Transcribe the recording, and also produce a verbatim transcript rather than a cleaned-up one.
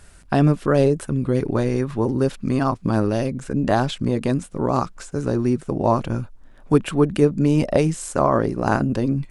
I am afraid some great wave will lift me off my legs and dash me against the rocks as I leave the water, which would give me a sorry landing.